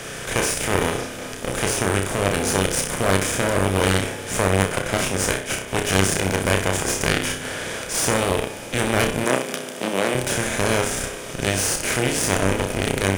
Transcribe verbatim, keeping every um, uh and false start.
orchestral, orchestral recording, so it's quite far away from the percussion section, which is in the back of the stage. So you might not want to have this tree sound of being